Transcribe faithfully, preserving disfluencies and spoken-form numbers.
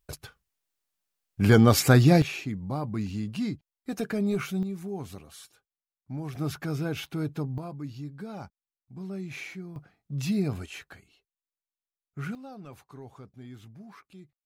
Для настоящей Бабы-Яги это, конечно, не возраст. Можно сказать, что эта Баба-Яга была еще девочкой. Жила она в крохотной избушке